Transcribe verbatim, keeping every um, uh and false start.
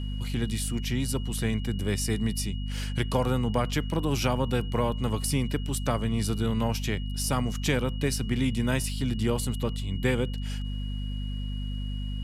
хиляди случаи за последните две седмици. Рекорден обаче продължава да е броят на ваксините, поставени за денонощие. Само вчера те са били единайсет хиляди осемстотин и девет,